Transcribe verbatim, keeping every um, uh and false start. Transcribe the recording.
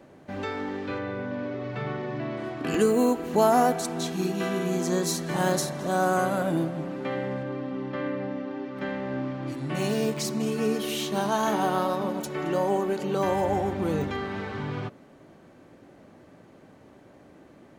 Look what Jesus has done. He makes me shout, glory, glory.